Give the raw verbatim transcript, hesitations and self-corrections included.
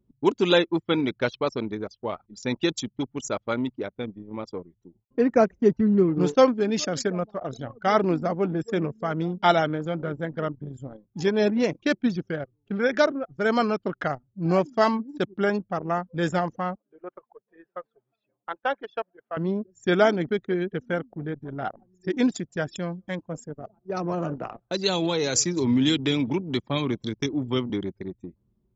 Wurtulai Oufen ne cache pas son désespoir. Il s'inquiète surtout pour sa famille qui attend vivement son retour. Nous sommes venus chercher notre argent car nous avons laissé nos familles à la maison dans un grand besoin. Je n'ai rien. Que puis-je faire? Qu'ils regardent vraiment notre cas. Nos femmes se plaignent par là, les enfants de l'autre côté sans solution. En tant que chef de famille, cela ne peut que te faire couler des larmes. C'est une situation inconcevable. Adja Hawa est assise au milieu d'un groupe de femmes retraitées ou veuves de retraités.